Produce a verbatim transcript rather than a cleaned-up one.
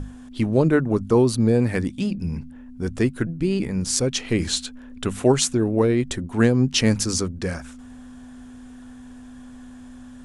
He wondered what those men had eaten that they could be in such haste to force their way to grim chances of death.